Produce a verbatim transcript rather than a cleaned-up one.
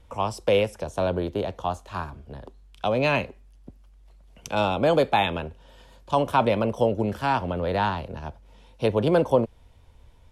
cross space กับ celebrity across time นะเอาไว้ง่ายเอ่อไม่ต้องไปแปลมันทองคำเนี่ยมันคงคุณค่าของมันไว้ได้นะครับเหตุผลที่มันคง